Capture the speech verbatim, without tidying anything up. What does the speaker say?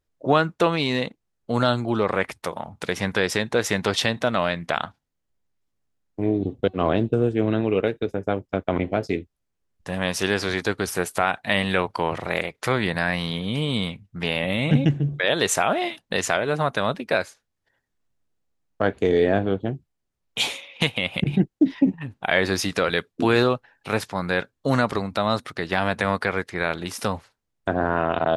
¿Cuánto mide un ángulo recto? Trescientos sesenta, ciento ochenta, noventa. Uh, pues noventa, eso sí es un ángulo recto, está, está, está- está muy fácil. Déjeme decirle, Sosito, que usted está en lo correcto. Bien ahí. Bien. Vea, le sabe. Le sabe las matemáticas. Para que veas, socio. A ver, Sosito, ¿le puedo responder una pregunta más? Porque ya me tengo que retirar. ¿Listo? Ah,